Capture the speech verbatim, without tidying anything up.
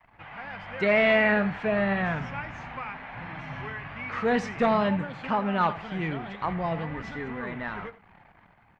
Damn, fam. Chris Dunn coming up huge. I'm loving this dude right now.